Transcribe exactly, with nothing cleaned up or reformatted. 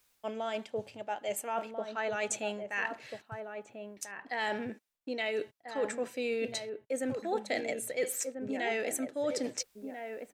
online talking about this. There are people highlighting that, highlighting that, um, you know, cultural food is important. It's, it's, you know, it's important, you know, it's